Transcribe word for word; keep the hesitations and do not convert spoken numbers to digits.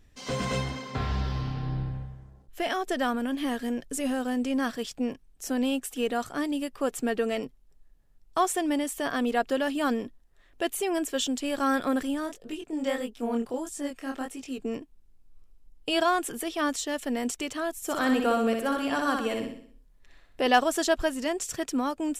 Verehrte Damen und Herren, Sie hören die Nachrichten. Zunächst jedoch einige Kurzmeldungen. Außenminister Amir Abdullahian: Beziehungen zwischen Teheran und Riad bieten der Region große Kapazitäten. Irans Sicherheitschef nennt Details zur Einigung mit Saudi-Arabien. Belarussischer Präsident tritt morgen